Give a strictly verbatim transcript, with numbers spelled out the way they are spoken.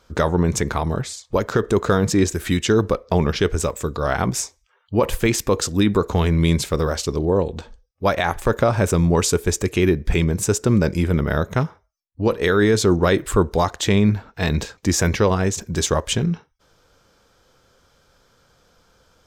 governments and commerce, why cryptocurrency is the future, but ownership is up for grabs, what Facebook's Libra coin means for the rest of the world, why Africa has a more sophisticated payment system than even America, what areas are ripe for blockchain and decentralized disruption.